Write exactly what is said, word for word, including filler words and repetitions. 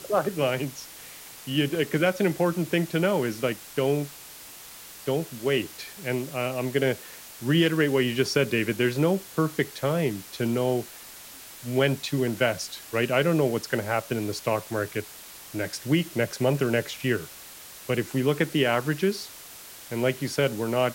sidelines. You because that's an important thing to know is like don't don't wait. And uh, I'm gonna reiterate what you just said, David. There's no perfect time to know when to invest, right? I don't know what's going to happen in the stock market next week, next month, or next year. But if we look at the averages, and like you said, we're not